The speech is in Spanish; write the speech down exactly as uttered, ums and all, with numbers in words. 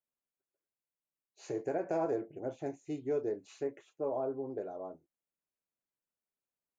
Se trata del primer sencillo del sexto álbum de la banda.